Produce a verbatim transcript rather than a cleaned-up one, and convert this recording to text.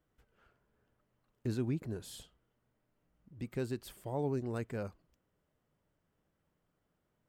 is a weakness, because it's following like a